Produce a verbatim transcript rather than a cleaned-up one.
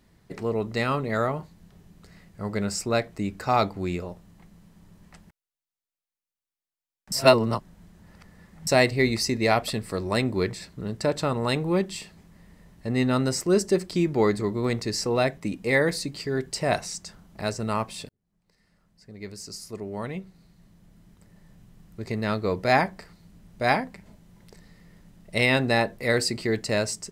A little down arrow, and we're going to select the cog wheel. Inside here you see the option for language. I'm going to touch on language, and then on this list of keyboards we're going to select the Air Secure Test as an option. It's going to give us this little warning. We can now go back, back, and that Air Secure Test